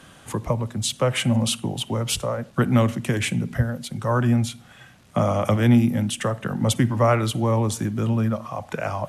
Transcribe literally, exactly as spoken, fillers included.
for public inspection on the school's website. Written notification to parents and guardians uh, of any instructor must be provided, as well as the ability to opt out